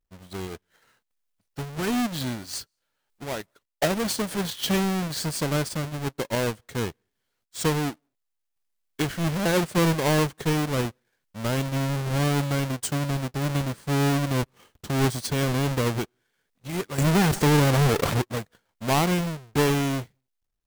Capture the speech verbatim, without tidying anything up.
the the wages, like all that stuff has changed since the last time we went to R F K. So if you had fun in R F K like ninety-one, ninety-two, ninety-three, ninety-four, you know, towards the tail end of it, yeah, like you gotta throw that out. Like modern day